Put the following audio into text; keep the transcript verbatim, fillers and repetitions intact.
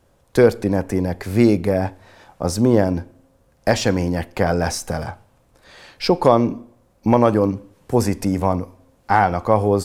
történetének vége az milyen eseményekkel lesz tele. Sokan ma nagyon pozitívan állnak ahhoz,